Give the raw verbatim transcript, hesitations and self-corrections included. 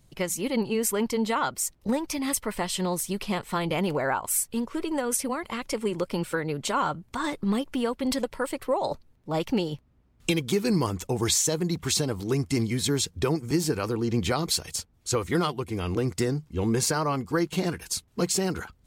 Because you didn't use LinkedIn Jobs. LinkedIn has professionals you can't find anywhere else, including those who aren't actively looking for a new job, but might be open to the perfect role, like me. In a given month, over seventy percent of LinkedIn users don't visit other leading job sites. So if you're not looking on LinkedIn, you'll miss out on great candidates, like Sandra.